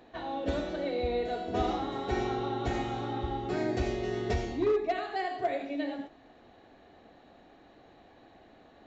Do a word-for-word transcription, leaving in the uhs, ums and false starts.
You got that breaking up.